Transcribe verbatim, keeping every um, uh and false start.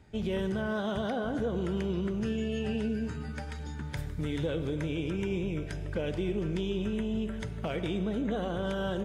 நிலவு நீ கதிரு நீ அடிமை நான்